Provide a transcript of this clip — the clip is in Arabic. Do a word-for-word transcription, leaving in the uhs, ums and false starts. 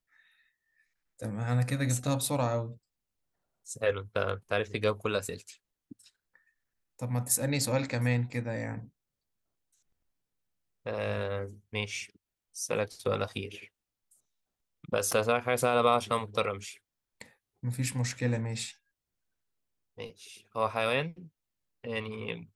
تمام، انا كده جبتها بسرعة أوي. بس حلو، انت بتعرف تجاوب كل اسئلتي. طب ما تسألني سؤال كمان كده يعني. آه ماشي. اسالك سؤال اخير، بس هسألك حاجه سهله بقى عشان انا مضطر امشي. مفيش مشكلة، ماشي. ماشي، هو حيوان يعني